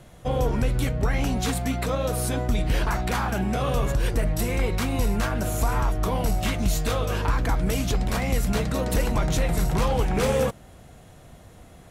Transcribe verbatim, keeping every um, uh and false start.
Oh, make it rain just because simply I got enough. That dead end nine to five gon' get me stuck. I got major plans, nigga. Take my chances blowing up.